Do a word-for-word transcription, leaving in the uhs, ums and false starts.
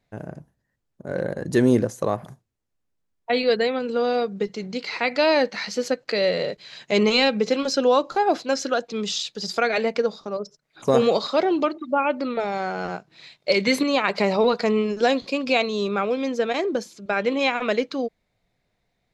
آه، جميلة الصراحة. ايوه، دايما اللي هو بتديك حاجه تحسسك آه، ان هي بتلمس الواقع، وفي نفس الوقت مش بتتفرج عليها كده وخلاص. صح. ومؤخرا برضو بعد ما آه، ديزني ع- كان هو كان لاين كينج يعني معمول من زمان، بس بعدين هي عملته